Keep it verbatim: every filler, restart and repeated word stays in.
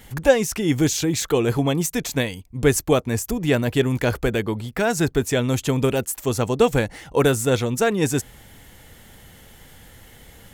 W Gdańskiej Wyższej Szkole Humanistycznej bezpłatne studia na kierunkach pedagogika ze specjalnością doradztwo zawodowe oraz zarządzanie ze